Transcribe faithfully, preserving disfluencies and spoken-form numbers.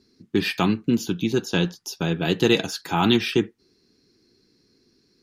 Bestanden zu dieser Zeit zwei weitere askanische